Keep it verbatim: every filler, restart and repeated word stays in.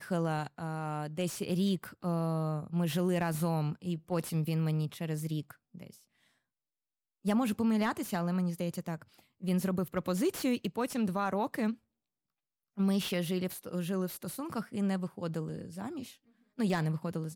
їхала е, десь рік, е, ми жили разом, і потім він мені через рік десь. Я можу помилятися, але мені здається так. Він зробив пропозицію, і потім два роки ми ще жили в, жили в стосунках і не виходили заміж. Ну, я не виходила